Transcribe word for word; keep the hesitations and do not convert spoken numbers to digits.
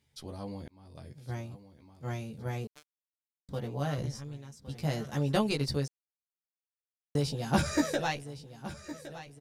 That's what I want in my life. Right, I want in my right, life. right. That's what it was. I mean, that's what because, I mean, don't get it twisted. Position, y'all. like, position, y'all. like,